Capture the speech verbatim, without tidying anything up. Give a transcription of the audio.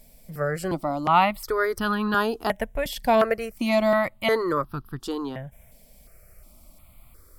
version of our live storytelling night at the Push Comedy Theater in Norfolk, Virginia.